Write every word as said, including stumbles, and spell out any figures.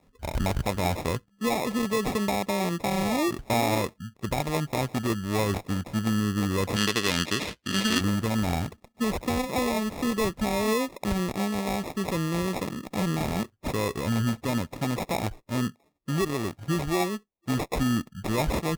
Uh, not the Pagasa. Yeah, he did some Babylon five. Uh, the Babylon five he did was the T V movie Legend of the Rangers. You should read on that. He's currently on Cedar Cove, and N L S is amazing on that. So, I mean, he's done a ton of stuff, and literally, his role is to dress like